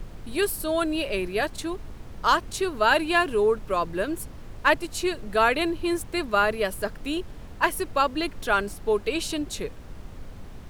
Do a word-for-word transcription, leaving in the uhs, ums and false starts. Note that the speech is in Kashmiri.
یُس سون یہِ ایریا چھُ اَتھ چھِ واریاہ روڈ پرابلِمز اَتہِ چھِ گاڑٮ۪ن ہٕنٛز تہِ واریاہ سختی اَسہِ پبلِک ٹرانسپوٹیشن چھِ۔